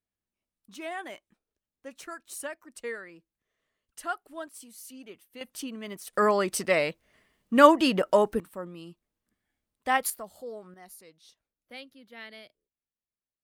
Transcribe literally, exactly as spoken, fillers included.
Janet, the church secretary. Tuck wants you seated fifteen minutes early today. No need to open for me. That's the whole message. Thank you, Janet.